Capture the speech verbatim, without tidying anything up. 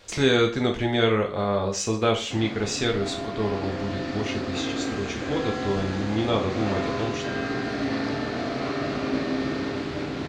Если ты, например, создашь микросервис, у которого будет больше тысячи строчек кода, то не надо думать о том, что